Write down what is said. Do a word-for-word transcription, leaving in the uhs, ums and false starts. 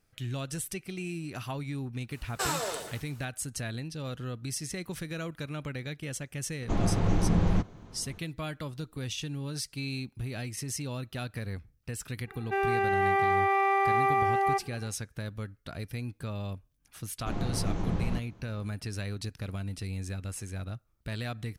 Logistically how you make it happen, I think that's a challenge, और BCCI को figure out करना पड़ेगा कि ऐसा कैसे पॉसिबल हो सकता है। Second part of the question was कि भाई आईसीसी और क्या करे टेस्ट क्रिकेट को लोकप्रिय बनाने के लिए। करने को बहुत कुछ किया जा सकता है, but I think for starters आपको डे नाइट मैचेस आयोजित करवाने चाहिए ज़्यादा से ज़्यादा। पहले आप देखते